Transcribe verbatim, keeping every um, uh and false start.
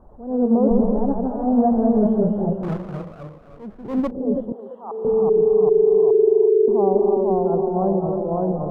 One of the most gratifying recognitions I have is the invitation to talk.